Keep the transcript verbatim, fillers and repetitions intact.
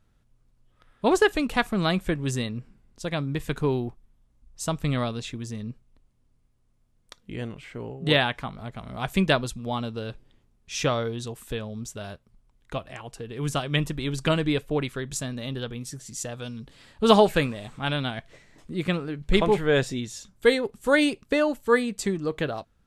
What was that thing Catherine Langford was in? It's like a mythical something or other she was in. Yeah, not sure. What? Yeah, I can't. I can't remember. I think that was one of the shows or films that got outed. It was like meant to be. It was going to be a forty-three percent. That ended up being sixty-seven. It was a whole thing there. I don't know. You can people controversies. Free, free. Feel free to look it up.